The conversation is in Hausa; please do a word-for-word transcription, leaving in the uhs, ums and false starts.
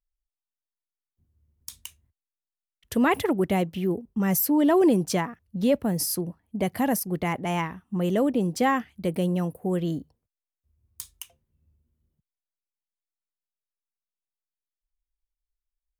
Tumatir guda biyu masu launin ja gefensu da karas guda ɗaya mai launin ja da ganyen kore.